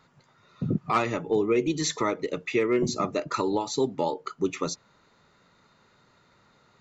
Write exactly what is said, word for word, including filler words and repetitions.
I have already described the appearance of that colossal bulk which was